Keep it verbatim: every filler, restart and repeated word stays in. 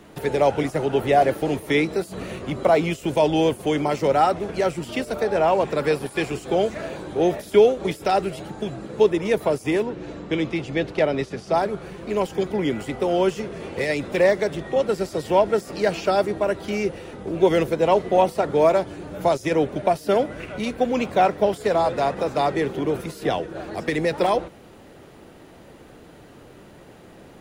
Federal, Polícia Rodoviária foram feitas e para isso o valor foi majorado e a Justiça Federal, através do Sejuscom, oficiou o Estado de que poderia fazê-lo pelo entendimento que era necessário e nós concluímos. Então hoje é a entrega de todas essas obras e a chave para que o governo federal possa agora fazer a ocupação e comunicar qual será a data da abertura oficial. A perimetral